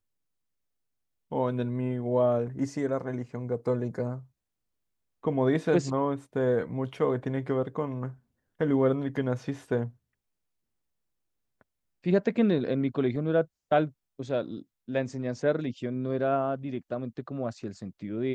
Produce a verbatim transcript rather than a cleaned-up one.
O en el mío igual. Y si era religión católica. Como dices, Pues ¿no? Este, mucho que tiene que ver con el lugar en el que naciste. fíjate que en el, en mi colegio no era tal, o sea, l- la enseñanza de religión no era directamente como hacia el sentido